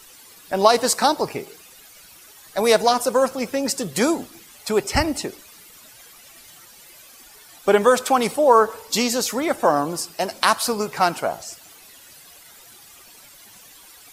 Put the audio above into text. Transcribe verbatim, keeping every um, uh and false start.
And life is complicated. And we have lots of earthly things to do, to attend to. But in verse twenty-four, Jesus reaffirms an absolute contrast.